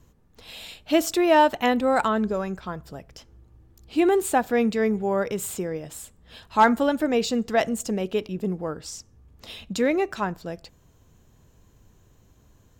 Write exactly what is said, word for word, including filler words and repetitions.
History of and/or ongoing conflict. Human suffering during war is serious. Harmful information threatens to make it even worse. During a conflict,